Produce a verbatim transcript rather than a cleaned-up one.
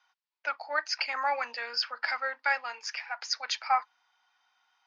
The quartz camera windows were covered by lens caps which pocket